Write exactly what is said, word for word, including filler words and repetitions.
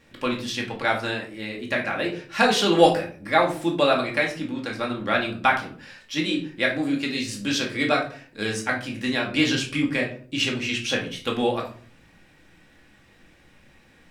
politycznie poprawne i tak dalej. Herschel Walker grał w futbol amerykański, był tak zwanym running backiem, czyli jak mówił kiedyś Zbyszek Rybak z Anki Gdynia, bierzesz piłkę i się musisz przebić. To było